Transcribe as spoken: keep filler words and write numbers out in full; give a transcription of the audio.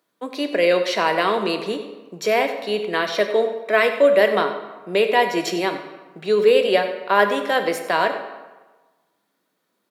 की प्रयोगशालाओं में भी जैव कीटनाशकों ट्राइकोडर्मा, मेटाझिझियम, ब्यूवेरिया आदि का विस्तार